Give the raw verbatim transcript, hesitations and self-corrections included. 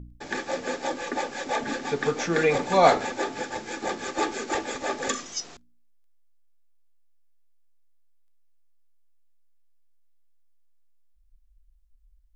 the protruding plug.